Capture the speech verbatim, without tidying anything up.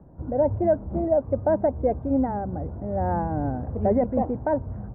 Verá, ¿qué es lo que pasa? Que aquí en la, en la calle principal